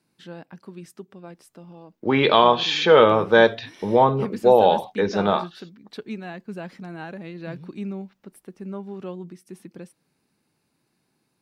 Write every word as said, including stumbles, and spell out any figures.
We are sure that one war is enough. Čo iné ako záchranár, hej, že akú inú v podstate novú rolu by ste si predstavili?